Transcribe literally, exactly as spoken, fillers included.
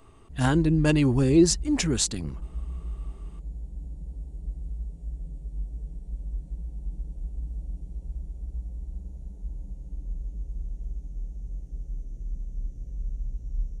and in many ways interesting.